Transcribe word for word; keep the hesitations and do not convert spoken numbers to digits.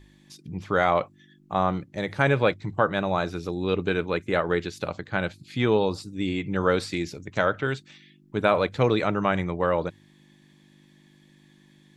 throughout. Um, and it kind of like compartmentalizes a little bit of like the outrageous stuff. It kind of fuels the neuroses of the characters without like totally undermining the world.